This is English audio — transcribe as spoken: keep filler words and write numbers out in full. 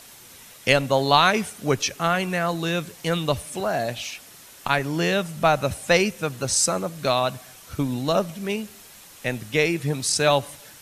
And the life which I now live in the flesh, I live by the faith of the Son of God, who loved me and gave himself